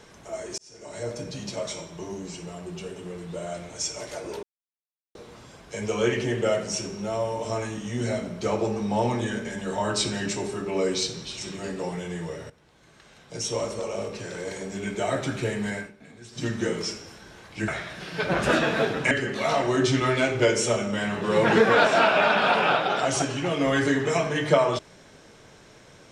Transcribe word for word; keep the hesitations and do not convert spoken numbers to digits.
I said, I have to detox on booze, you know, I've been drinking really bad. And I said, I got a little. And the lady came back and said, no, honey, you have double pneumonia and your heart's in atrial fibrillation. She said, you ain't going anywhere. And so I thought, okay. And then the doctor came in, and this dude goes, you're and wow, where'd you learn that bedside manner, bro? Because I said, you don't know anything about me, college.